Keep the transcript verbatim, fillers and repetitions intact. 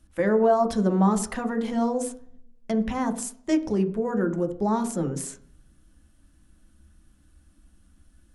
Farewell to the moss-covered hills and paths thickly bordered with blossoms.